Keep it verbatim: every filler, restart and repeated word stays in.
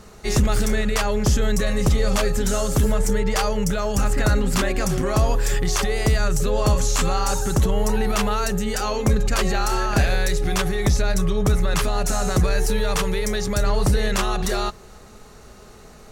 Ich mache mir die Augen schön, denn ich gehe heute raus. Du machst mir die Augen blau, hast kein anderes Make-up, Bro. Ich stehe ja so auf schwarz, beton lieber mal die Augen mit Kajal. äh, Ich bin eine Fehlgestalt und du bist mein Vater, dann weißt du ja, von wem ich mein Aussehen hab, ja.